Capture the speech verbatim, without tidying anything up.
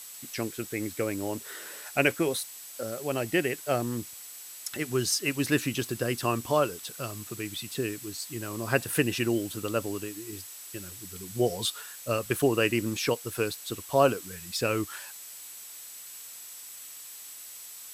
chunks of things going on. And of course, uh, when I did it, um, it was it was literally just a daytime pilot um, for B B C Two. It was, you know, and I had to finish it all to the level that it is, you know, that it was uh, before they'd even shot the first sort of pilot, really. So